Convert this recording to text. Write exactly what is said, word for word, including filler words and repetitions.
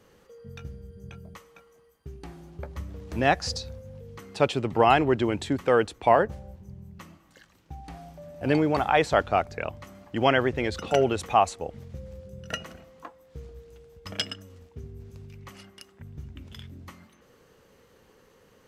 Next, touch of the brine, we're doing two-thirds part. And then we want to ice our cocktail. You want everything as cold as possible.